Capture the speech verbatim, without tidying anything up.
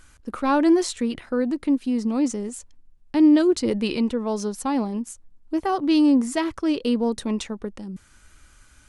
The crowd in the street heard the confused noises and noted the intervals of silence without being exactly able to interpret them.